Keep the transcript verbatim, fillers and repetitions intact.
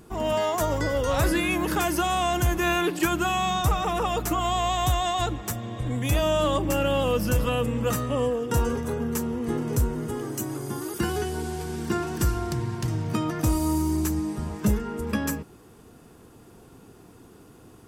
از این خزان دل جدا کن، بیا مرا ز غم رها کن.